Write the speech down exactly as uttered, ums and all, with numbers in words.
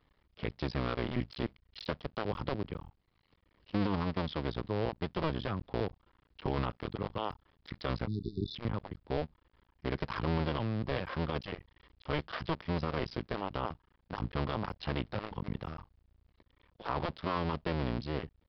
객지 생활을 일찍 시작했다고 하더군요. 힘든 환경 속에서도 삐뚤어지지 않고 좋은 학교 들어가 직장 생활도 열심히 하고 있고, 이렇게 다른 문제는 없는데 한 가지, 저희 가족 행사가 있을 때마다 남편과 마찰이 있다는 겁니다. 과거 트라우마 때문인지